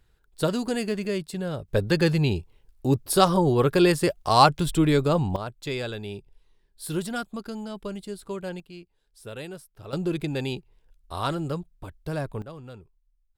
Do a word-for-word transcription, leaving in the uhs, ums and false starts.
చదువుకునే గదిగా ఇచ్చిన పెద్ద గదిని ఉత్సాహం ఉరకలేసే ఆర్ట్ స్టూడియోగా మార్చేయాలని, సృజనాత్మకంగా పని చేసుకోవడానికి సరైన స్థలం దొరికిందని ఆనందం పట్టలేకుండా ఉన్నాను.